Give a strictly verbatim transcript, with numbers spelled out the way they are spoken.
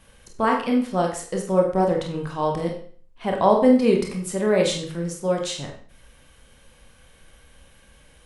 Black influx, as Lord Brotherton called it, had all been due to consideration for his lordship.